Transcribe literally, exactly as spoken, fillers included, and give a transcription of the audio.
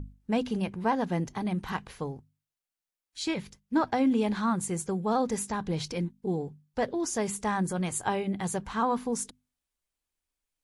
making it relevant and impactful. Shift not only enhances the world established in all, but also stands on its own as a powerful story.